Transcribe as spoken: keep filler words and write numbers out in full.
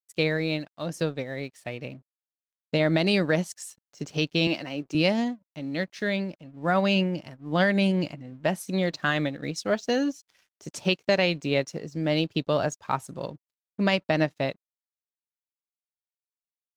scary and also very exciting. There are many risks to taking an idea and nurturing and growing and learning and investing your time and resources to take that idea to as many people as possible who might benefit